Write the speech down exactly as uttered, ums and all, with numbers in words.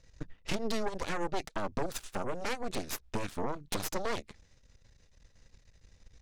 Hindu and Arabic are both foreign languages, therefore just alike.